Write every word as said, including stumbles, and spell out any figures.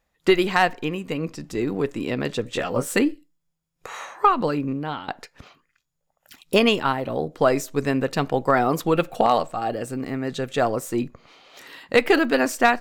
Did he have anything to do with the image of jealousy? Probably not. Any idol placed within the temple grounds would have qualified as an image of jealousy. It could have been a statue